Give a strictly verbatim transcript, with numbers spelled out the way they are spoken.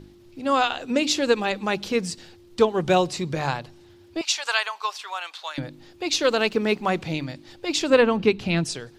You know, uh, make sure that my, my kids don't rebel too bad. Make sure that I don't go through unemployment. Make sure that I can make my payment. Make sure that I don't get cancer.